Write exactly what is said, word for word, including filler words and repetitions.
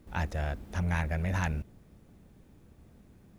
อาจจะทำงานกันไม่ทัน